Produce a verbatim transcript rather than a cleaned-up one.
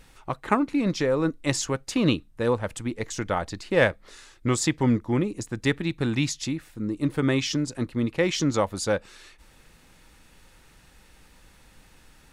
are currently in jail in Eswatini. They will have to be extradited here. Nosipho Mnguni is the Deputy Police Chief and the Informations and Communications Officer.